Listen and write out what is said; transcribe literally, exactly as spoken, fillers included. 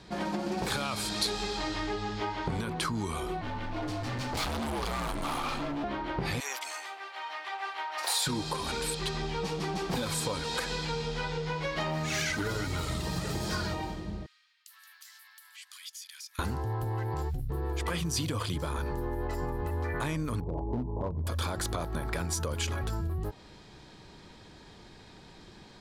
Kraft, Natur, Panorama, Helden, Zukunft, Erfolg, Schöne. Spricht sie das an? Sprechen Sie doch lieber an. Ein und Vertragspartner in ganz Deutschland.